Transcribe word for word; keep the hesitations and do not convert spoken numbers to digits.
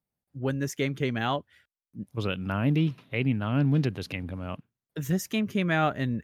when this game came out. Was it ninety, eighty-nine? When did this game come out? This game came out in